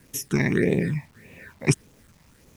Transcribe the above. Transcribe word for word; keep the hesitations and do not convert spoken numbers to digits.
Este,